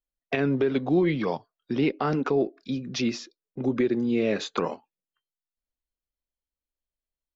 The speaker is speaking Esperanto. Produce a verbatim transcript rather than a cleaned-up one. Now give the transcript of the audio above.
En Belgujo li ankaŭ iĝis guberniestro.